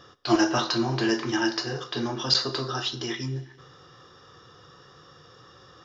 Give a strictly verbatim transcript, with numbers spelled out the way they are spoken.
Dans l'appartement de l'admirateur, de nombreuses photographies d'Erin